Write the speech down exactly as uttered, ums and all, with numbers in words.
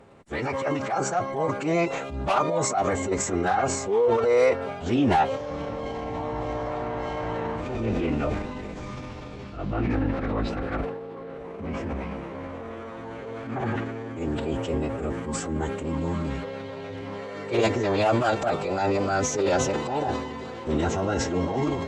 Ven aquí a mi casa porque vamos a reflexionar sobre Rina. Muy bien, ¿no? Amalia me encargó esta carta. Enrique me propuso un matrimonio. Quería que se viera mal para que nadie más se le acercara. Tenía fama de ser un ogro.